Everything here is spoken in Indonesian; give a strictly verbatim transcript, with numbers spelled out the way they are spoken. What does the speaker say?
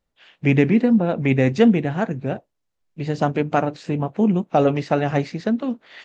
Beda-beda Mbak, beda jam, beda harga. Bisa sampai empat ratus lima puluh. Kalau misalnya high season tuh